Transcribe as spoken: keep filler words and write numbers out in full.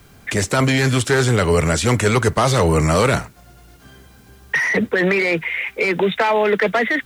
¿Qué están viviendo ustedes en la gobernación? ¿Qué es lo que pasa, gobernadora? Pues mire, eh, Gustavo, lo que pasa es